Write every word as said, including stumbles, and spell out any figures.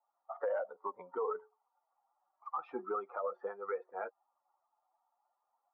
affair that's looking good. I should really colour Sand the rest, Nat.